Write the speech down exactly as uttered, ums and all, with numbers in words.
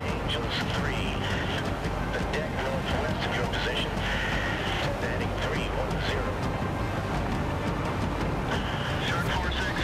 Angels three, the deck northwest of your position, heading three one zero.